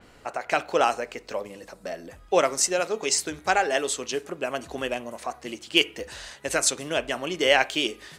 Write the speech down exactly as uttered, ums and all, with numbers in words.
calcolata e che trovi nelle tabelle. Ora, considerato questo, in parallelo sorge il problema di come vengono fatte le etichette, nel senso che noi abbiamo l'idea che